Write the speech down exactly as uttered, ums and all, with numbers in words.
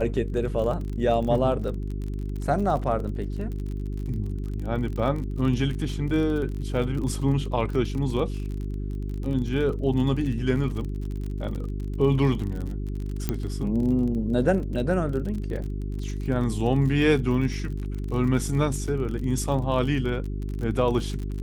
hareketleri falan yağmalardım. Sen ne yapardın peki? Yani ben öncelikle şimdi içeride bir ısırılmış arkadaşımız var. Önce onunla bir ilgilenirdim. Yani öldürürdüm yani kısacası. Hmm, neden neden öldürdün ki? Çünkü yani zombiye dönüşüp ölmesindense böyle insan haliyle vedalaşıp